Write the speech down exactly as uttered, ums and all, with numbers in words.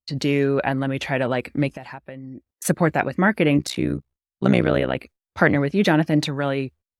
to do. And let me try to like make that happen, support that with marketing to let me really like partner with you, Jonathan, to really